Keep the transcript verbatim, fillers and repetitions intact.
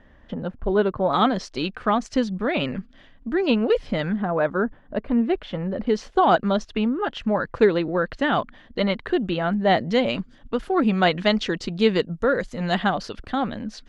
of political honesty crossed his brain, bringing with him, however, a conviction that his thought must be much more clearly worked out than it could be on that day, before he might venture to give it birth in the House of Commons.